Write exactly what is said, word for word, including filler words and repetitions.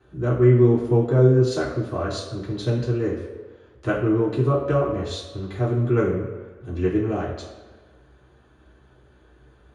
that we will forego the sacrifice and consent to live, that we will give up darkness and cavern gloom and live in light.